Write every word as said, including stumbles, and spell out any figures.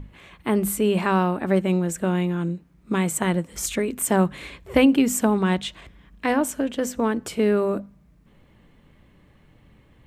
and see how everything was going on my side of the street. So thank you so much. I also just want to